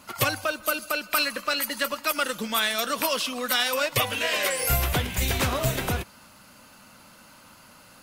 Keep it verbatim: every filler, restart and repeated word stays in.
पल पल पल पल पलट पलट जब कमर घुमाए और होश उड़ाए ओए बबले।